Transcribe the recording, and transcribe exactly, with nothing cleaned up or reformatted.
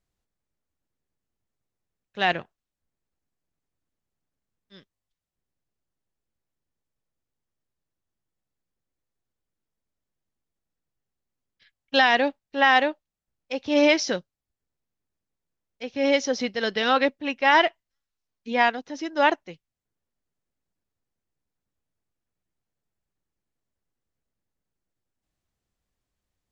Claro. Mm. Claro, claro. Es que es eso. Es que es eso. Si te lo tengo que explicar, ya no está haciendo arte.